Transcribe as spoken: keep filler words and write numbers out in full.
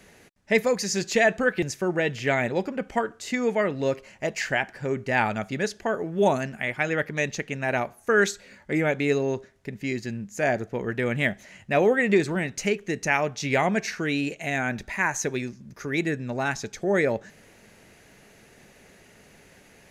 Hey folks, this is Chad Perkins for Red Giant. Welcome to part two of our look at Trapcode DAO. Now, if you missed part one, I highly recommend checking that out first, or you might be a little confused and sad with what we're doing here. Now, what we're going to do is we're going to take the DAO geometry and paths that we created in the last tutorial,